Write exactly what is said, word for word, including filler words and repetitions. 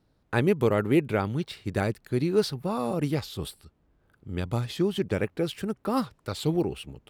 امہ براڈوے ڈراماہٕچ ہدایت کٲری ٲس واریاہ سُست۔ مےٚ باسیٛوو ز ڈایریکٹرس چھنہٕ کانٛہہ تصور اوسمت۔